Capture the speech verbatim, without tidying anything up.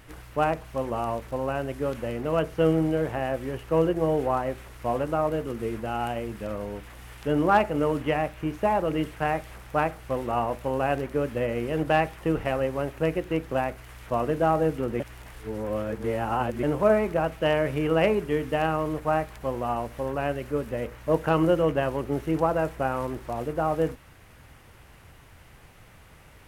Whack, falal, falanigo day. No, I'd sooner have your scolding old wife fall it all little dee die do. Then like an old jack, he saddled his pack. Whack, falal, falanigo day. And back to hell he went clickety-clack. Fall it all little dee. Oh, yeah, and where he got there, he laid her down. Whack, falal, falanigo day. Oh, come little devils and see what I found. Fall it all little